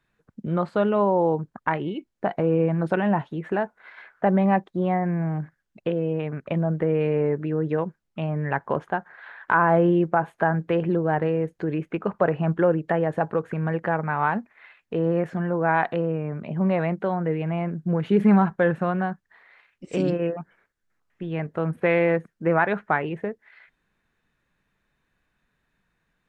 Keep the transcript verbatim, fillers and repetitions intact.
No solo ahí, ta- eh, no solo en las islas, también aquí en, em, en donde vivo yo, en la costa, hay bastantes lugares turísticos. Por ejemplo, ahorita ya se aproxima el carnaval. Es un lugar, em, es un evento donde vienen muchísimas personas, Sí. eh, y entonces de varios países.